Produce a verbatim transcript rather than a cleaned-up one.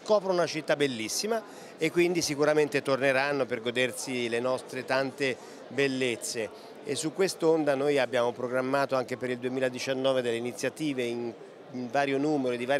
Copro una città bellissima e quindi sicuramente torneranno per godersi le nostre tante bellezze, e su quest'onda noi abbiamo programmato anche per il duemiladiciannove delle iniziative in, in vario numero di vari